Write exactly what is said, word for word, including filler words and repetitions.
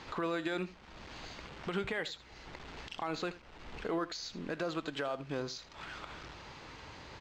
really good. But who cares? Honestly, it works. It does what the job is.